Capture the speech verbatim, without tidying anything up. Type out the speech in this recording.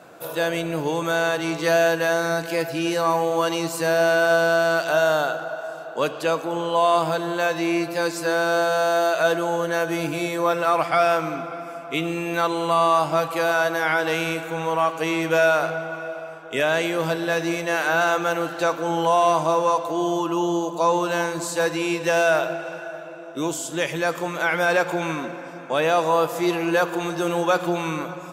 منهما رجالا كثيرا ونساء واتقوا الله الذي تساءلون به والأرحام إن الله كان عليكم رقيبا يا أيها الذين آمنوا اتقوا الله وقولوا قولا سديدا يصلح لكم أعمالكم ويغفر لكم ذنوبكم